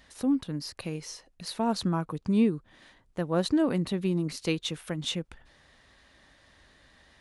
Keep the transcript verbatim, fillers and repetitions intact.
Thornton's case, as far as Margaret knew, there was no intervening stage of friendship.